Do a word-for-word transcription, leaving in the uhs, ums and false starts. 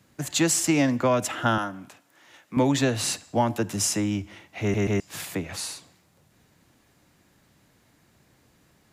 just seeing God's hand. Moses wanted to see his face.